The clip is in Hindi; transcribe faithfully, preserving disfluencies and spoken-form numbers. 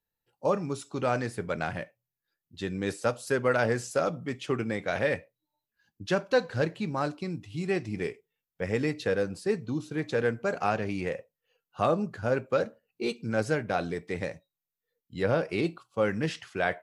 और मुस्कुराने से बना है, जिनमें सबसे बड़ा हिस्सा बिछुड़ने का है। जब तक घर की मालकिन धीरे धीरे पहले चरण से दूसरे चरण पर आ रही है, हम घर पर एक नजर डाल लेते हैं। यह एक फर्निश्ड फ्लैट